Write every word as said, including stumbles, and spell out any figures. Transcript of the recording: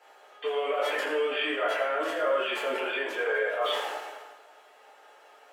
La tecnologia cambia, oggi tanta gente